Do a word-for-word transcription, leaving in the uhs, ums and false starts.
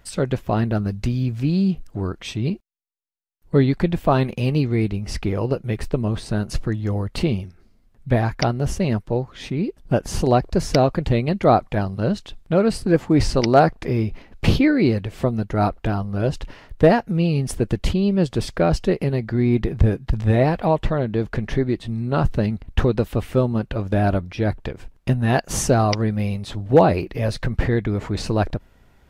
are defined on the D V worksheet, where you can define any rating scale that makes the most sense for your team. Back on the sample sheet, let's select a cell containing a drop-down list. Notice that if we select a period from the drop-down list, that means that the team has discussed it and agreed that that alternative contributes nothing toward the fulfillment of that objective. And that cell remains white as compared to if we select a